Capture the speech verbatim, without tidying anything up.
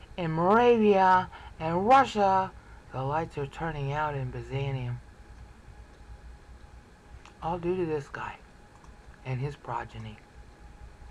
in Moravia and Russia, the lights are turning out in Byzantium. All due to this guy and his progeny.